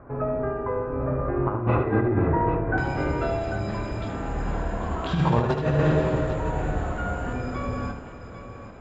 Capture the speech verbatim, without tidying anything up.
কি করা যায়?